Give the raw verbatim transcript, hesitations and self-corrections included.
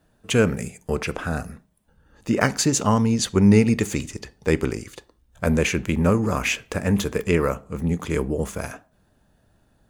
Germany or Japan. The Axis armies were nearly defeated, they believed, and there should be no rush to enter the era of nuclear warfare.